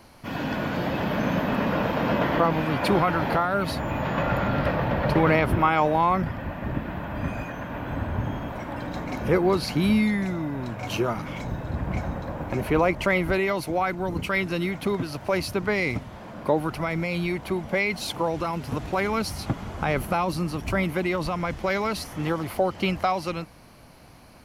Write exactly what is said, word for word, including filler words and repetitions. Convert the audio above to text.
Probably two hundred cars, two and a half mile long. It was huge. And if you like train videos, Wide World of Trains on YouTube is the place to be. Go over to my main YouTube page, scroll down to the playlists. I have thousands of train videos on my playlist, nearly fourteen thousand